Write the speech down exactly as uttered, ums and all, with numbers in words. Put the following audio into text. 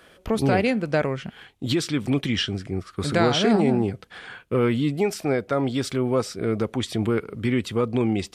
Просто нет. Аренда дороже. Если внутри Шенгенского соглашения, да, да, да. нет. Единственное, там, если у вас, допустим, вы берете в одном месте